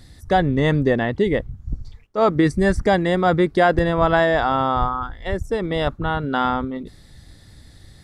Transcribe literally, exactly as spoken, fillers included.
इसका नेम देना है, ठीक है। तो बिज़नेस का नेम अभी क्या देने वाला है, आ, ऐसे मैं अपना नाम